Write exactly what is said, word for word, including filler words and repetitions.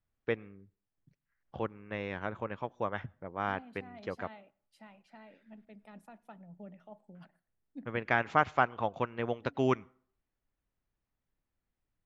เป็นคนในครับคนในครอบครัวไหมแบบว่าใช่เป็นใช่ใช่เกี่ยวกับใช่ใช่มันเป็นการฟาดฟันของคนในครอบครัวมันเป็นการฟาดฟันของคนในวงตระกูล